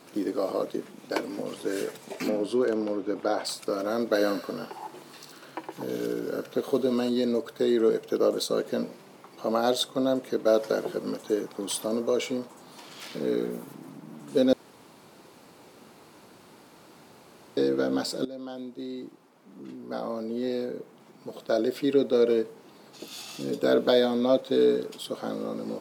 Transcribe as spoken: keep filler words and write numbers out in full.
دیدگاهاتی در مورد موضوع مورد بحث دارن بیان کنم. البته خود من یه نکته ای رو ابتدا به ساکن هم عرض کنم که بعد در خدمت دوستان باشیم. و مسئله مندی معانی مختلفی رو داره. در بیانات سخنران